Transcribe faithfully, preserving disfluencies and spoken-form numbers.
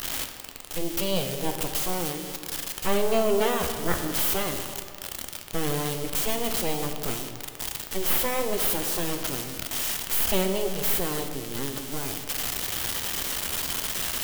And then, at the time, I knew not what was said, but I penetrated them, and saw Mister Franklin standing beside me on the right.